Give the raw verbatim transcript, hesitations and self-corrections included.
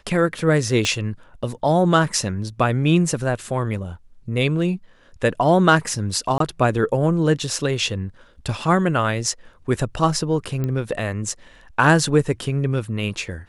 characterization of all maxims by means of that formula, namely, that all maxims ought by their own legislation to harmonize with a possible kingdom of ends as with a kingdom of nature.